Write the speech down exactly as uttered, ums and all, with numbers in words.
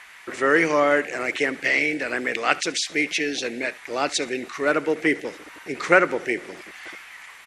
Very hard, and I campaigned, and I made lots of speeches and met lots of incredible people, incredible people.